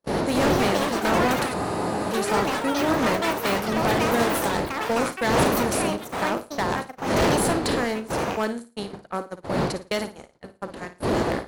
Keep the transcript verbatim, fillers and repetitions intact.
The young man did not walk. He saw two more men standing by the roadside, both grasping seats without staff, and sometimes one seemed on the point of getting it, and sometimes the other.